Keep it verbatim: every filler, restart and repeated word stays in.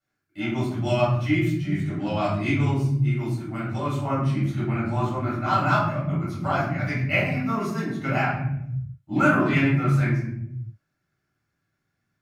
Eagles could blow out the Chiefs. Chiefs could blow out the Eagles. Eagles could win a close one. Chiefs could win a close one. There's not an outcome that would surprise me. I think any of those things could happen. Literally any of those things